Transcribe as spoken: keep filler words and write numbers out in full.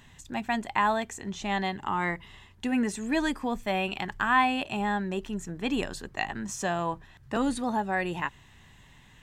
My friends Alex and Shannon are doing this really cool thing, and I am making some videos with them. So those will have already happened.